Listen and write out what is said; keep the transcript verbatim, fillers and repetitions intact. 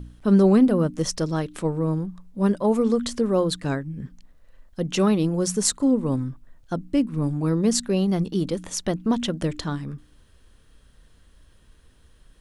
From the window of this delightful room, one overlooked the rose garden. Adjoining was the schoolroom, a big room where Miss Green and Edith spent much of their time.